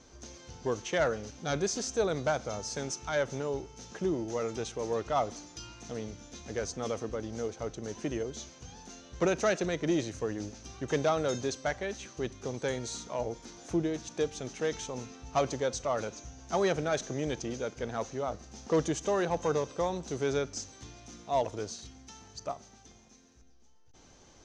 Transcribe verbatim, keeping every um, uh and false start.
work sharing. Now this is still in beta, since I have no clue whether this will work out. I mean, I guess not everybody knows how to make videos. But I tried to make it easy for you. You can download this package, which contains all footage, tips and tricks on how to get started. And we have a nice community that can help you out. Go to storyhopper dot com to visit all of this stuff.